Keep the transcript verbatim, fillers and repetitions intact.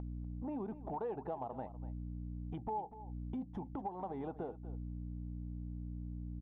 നീ ഒരു കുട എടുക്കാൻ മറന്നേ. ഇപ്പോ ഈ ചുട്ടുപൊള്ളണ വെയിലത്ത്